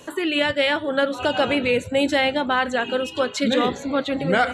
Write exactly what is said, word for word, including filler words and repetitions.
से लिया गया हुनर उसका कभी वेस्ट नहीं जाएगा, बाहर जाकर उसको अच्छे जॉब्स अपॉर्चुनिटी